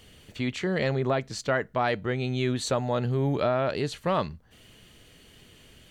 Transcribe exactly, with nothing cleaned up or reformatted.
future, and we'd like to start by bringing you someone who uh, is from